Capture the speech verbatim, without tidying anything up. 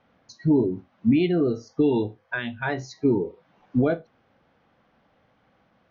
School, middle school, and high school. Web